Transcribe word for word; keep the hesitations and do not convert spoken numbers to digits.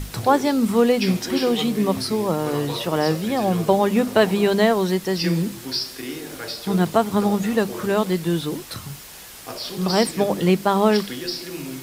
Troisième volet d'une trilogie de morceaux euh, sur la vie en banlieue pavillonnaire aux États-Unis. On n'a pas vraiment vu la couleur des deux autres. Bref, bon, les paroles